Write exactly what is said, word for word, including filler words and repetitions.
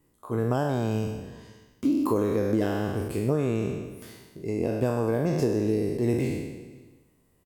con le mani piccole che abbiamo, perché noi eh, abbiamo veramente delle, delle